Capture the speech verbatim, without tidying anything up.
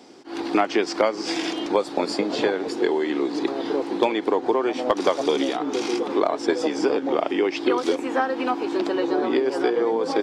În acest caz, vă spun sincer, este o iluzie. Domnii procurori își fac datoria la sesizări, la eu știu... E o sesizare din oficiu, înțelegem? Este o